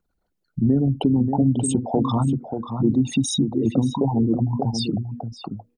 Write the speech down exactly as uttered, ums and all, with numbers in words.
Même en tenant compte de ce programme, le déficit est encore en augmentation.